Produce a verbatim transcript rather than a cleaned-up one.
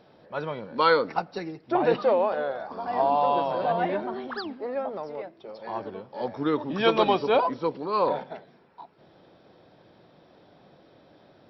마지막 연애. 마연. 갑자기. 좀 마연. 됐죠. 예. 마연. 아, 좀 됐어요. 일 년 넘었죠. 아, 그래요? 아, 그래요? 일 년 넘었어요? 있었, 있었구나.